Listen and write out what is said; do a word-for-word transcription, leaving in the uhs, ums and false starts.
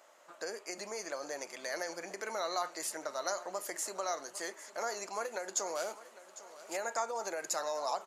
எதுவுமே இதில் வந்து எனக்கு இல்லை. ஏன்னா இவங்க ரெண்டு பேருமே நல்ல ஆர்டிஸ்ட்ன்றதால ரொம்ப ஃப்ளெக்சிபிளாக இருந்துச்சு. ஏன்னா இதுக்கு முன்னாடி நடித்தவங்க எனக்காக வந்து நடித்தாங்க. அவங்க